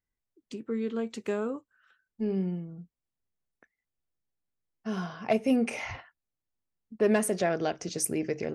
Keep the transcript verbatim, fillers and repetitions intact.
deeper you'd like to go? Hmm. Oh, I think the message I would love to just leave with your